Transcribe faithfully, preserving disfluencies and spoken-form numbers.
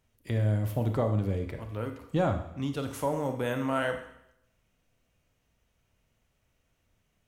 uh, van de komende weken. Wat leuk. Ja. Niet dat ik FOMO ben, maar